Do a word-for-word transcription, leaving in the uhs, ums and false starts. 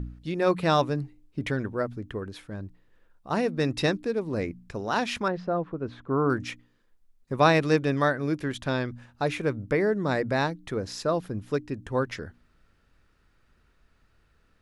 You know, Calvin, he turned abruptly toward his friend, I have been tempted of late to lash myself with a scourge. If I had lived in Martin Luther's time, I should have bared my back to a self-inflicted torture.